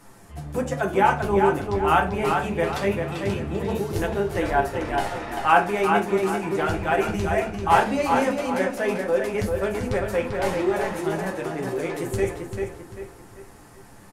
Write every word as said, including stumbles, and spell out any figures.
कुछ अज्ञात लोगों ने आरबीआई की वेबसाइट की हूबहू नकल तैयार तैयार आरबीआई ने कोई इसकी जानकारी दी है। आरबीआई ने अपनी वेबसाइट पर इस फर्जी वेबसाइट का यूआरएल साझा करते हुए इससे